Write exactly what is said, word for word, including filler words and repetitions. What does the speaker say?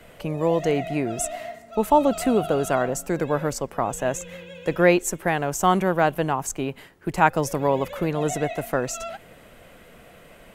role debuts. We'll follow two of those artists through the rehearsal process. The great soprano Sandra Radvanovsky, who tackles the role of Queen Elizabeth the First,